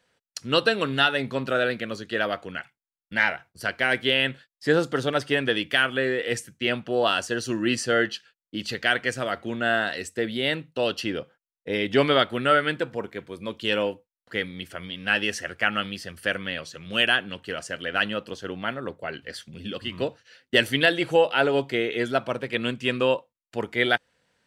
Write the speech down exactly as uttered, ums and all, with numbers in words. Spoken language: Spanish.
no tengo nada en contra de alguien que no se quiera vacunar. Nada. O sea, cada quien, si esas personas quieren dedicarle este tiempo a hacer su research y checar que esa vacuna esté bien, todo chido. Eh, yo me vacuné obviamente porque pues no quiero que mi familia, nadie cercano a mí se enferme o se muera. No quiero hacerle daño a otro ser humano, lo cual es muy lógico. Uh-huh. Y al final dijo algo que es la parte que no entiendo por qué la